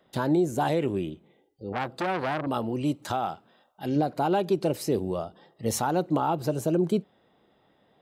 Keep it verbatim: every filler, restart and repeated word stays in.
निशानी ज़ाहिर हुई, वाक़या गैर मामूली था, अल्लाह ताला की तरफ से हुआ, रिसालत में आप सल्लल्लाहु अलैहि वसल्लम की